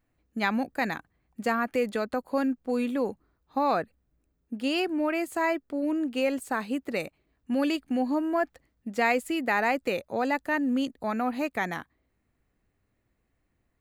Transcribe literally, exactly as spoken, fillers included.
ᱧᱟᱢᱚᱜ ᱠᱟᱱᱟ, ᱡᱟᱦᱟᱸᱛᱮ ᱡᱚᱛᱚᱠᱷᱚᱱ ᱯᱩᱭᱞᱩ ᱦᱚᱲ ᱜᱮᱢᱚᱬᱮ ᱥᱟᱭ ᱯᱩᱱ ᱜᱮᱞ ᱥᱟᱹᱦᱤᱛ ᱨᱮ ᱢᱚᱞᱤᱠ ᱢᱩᱦᱚᱢᱢᱚᱫᱽ ᱡᱟᱭᱥᱤ ᱫᱟᱨᱟᱭ ᱛᱮ ᱚᱞ ᱟᱠᱟᱱ ᱢᱤᱫ ᱚᱱᱚᱬᱦᱮ ᱠᱟᱱᱟ ᱾